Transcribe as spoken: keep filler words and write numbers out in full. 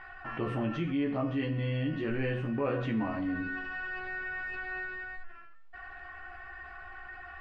도송지기 담진인 제뢰 송바지마인